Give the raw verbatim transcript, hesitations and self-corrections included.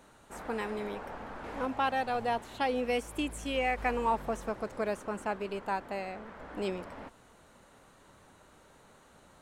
Spuneam nimic. Îmi pare rău de așa investiție că nu au fost făcut cu responsabilitate nimic.